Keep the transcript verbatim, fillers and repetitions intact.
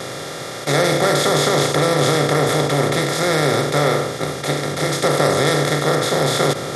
E aí, quais são os seus planos aí para o futuro? O que, que você está que, que que você tá fazendo? Que, quais são os seus